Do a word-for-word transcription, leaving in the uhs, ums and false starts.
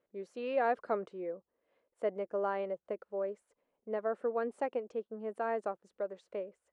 You see, I've come to you," said Nikolai in a thick voice, never for one second taking his eyes off his brother's face.